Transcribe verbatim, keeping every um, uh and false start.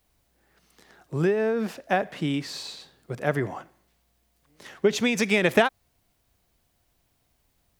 Live at peace with everyone. Which means, again, if that